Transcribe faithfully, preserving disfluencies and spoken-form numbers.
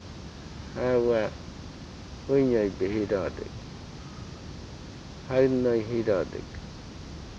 Hawa Winyai Behidadic Hainai Hidadic